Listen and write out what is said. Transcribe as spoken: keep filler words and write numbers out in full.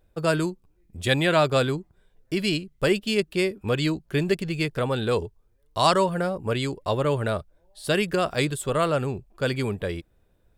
రాగాలు, జన్య రాగాలు, ఇవి పైకి ఎక్కే మరియు క్రిందికి దిగే క్రమంలో ఆరోహణ మరియు అవరోహణ సరిగ్గా ఐదు స్వరాలను కలిగి ఉంటాయి.